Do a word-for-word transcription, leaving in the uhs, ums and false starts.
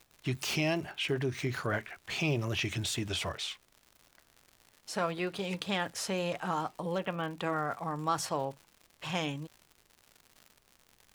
You can't surgically correct pain unless you can see the source. So you can, you can't see uh, ligament or, or muscle pain.